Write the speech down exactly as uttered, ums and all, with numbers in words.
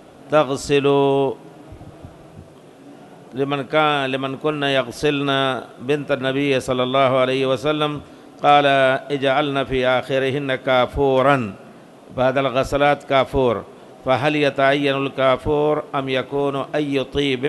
taghsilu liman ka liman kunna yaghsilna bint an-nabiy sallallahu alaihi wasallam qala ij'alna fi akhirihinna kafuran badal ghasalat kafur fahal yata'ayyanu al-kafur am yakunu ayyu tib